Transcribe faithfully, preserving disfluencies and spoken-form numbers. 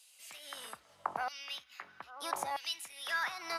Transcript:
You turn me to your enemy.